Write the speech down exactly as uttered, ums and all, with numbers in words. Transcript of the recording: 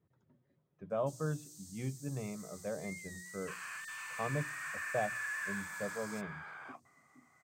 Developers used the name of their engine for comic effect in several games.